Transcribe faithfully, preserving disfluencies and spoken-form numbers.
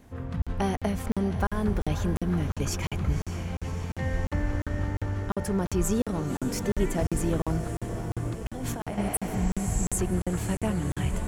eröffnen bahnbrechende Möglichkeiten. Automatisierung und Digitalisierung, Griffe einer zerfließenden Vergangenheit.